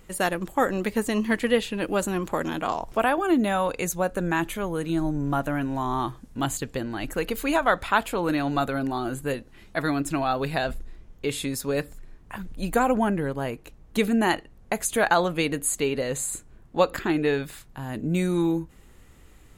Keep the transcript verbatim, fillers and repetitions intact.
is that important? Because in her tradition, it wasn't important at all. What I want to know is what the matrilineal mother-in-law must have been like. Like, if we have our patrilineal mother-in-laws that every once in a while we have issues with, you got to wonder, like, given that extra elevated status, what kind of uh, new